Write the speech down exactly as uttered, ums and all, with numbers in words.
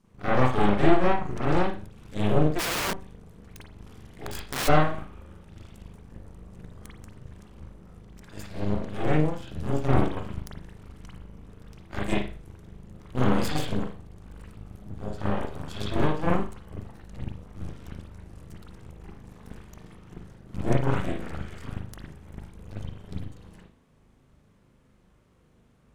arroz con trigo, ¿vale? Y el último está esto lo vemos en otro motor. Aquí. Bueno, ese es uno. Otro motor. Ese es el otro. Voy por aquí.